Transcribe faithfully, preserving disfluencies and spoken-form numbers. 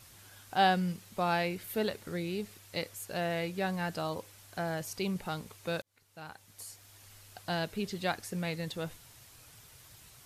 um, by Philip Reeve. It's a young adult uh, steampunk book that uh, Peter Jackson made into a